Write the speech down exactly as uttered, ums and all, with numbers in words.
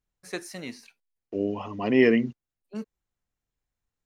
Sexteto Sinistro. Porra, maneiro, hein?